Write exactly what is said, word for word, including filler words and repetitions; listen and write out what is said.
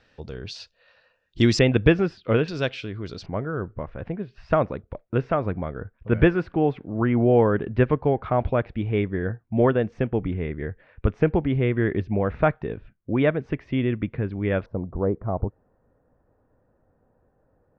holders. He was saying the business, or this is actually, who is this, Munger or Buffett? I think this sounds like this sounds like Munger. The okay. business schools reward difficult, complex behavior more than simple behavior, but simple behavior is more effective. We haven't succeeded because we have some great complicated